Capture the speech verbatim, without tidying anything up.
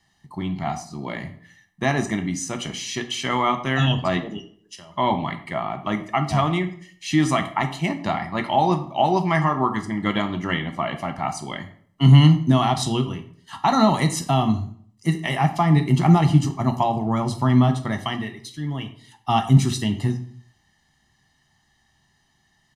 The queen passes away. That is going to be such a shit show out there. Oh, like, totally. Oh my God. Like, I'm telling you, she is like, I can't die. Like, all of all of my hard work is going to go down the drain if I if I pass away. Mm-hmm. No, absolutely. I don't know. It's um, it, I find it. I'm not a huge. I don't follow the royals very much, but I find it extremely uh, interesting because